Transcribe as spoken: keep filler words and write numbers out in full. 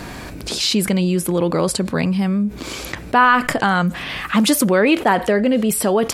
she's going to use the little girls to bring him back. Um, I'm just worried that they're going to be so attached